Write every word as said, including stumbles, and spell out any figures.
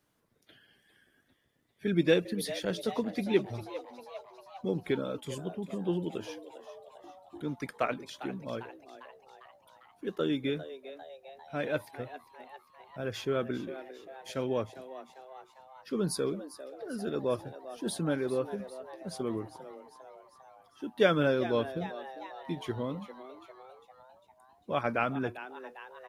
في البداية بتمسك شاشتك وبتقلبها، ممكن تزبط ممكن ما تزبطش، ممكن تقطع ال إتش دي إم آي. في طريقة هاي أذكى على الشباب الشواف. شو بنسوي؟ ننزل إضافة. شو اسمها الإضافة؟ هسه بقول لكم. شو بتعمل هاي الإضافة؟ تيجي هون واحد عامل لك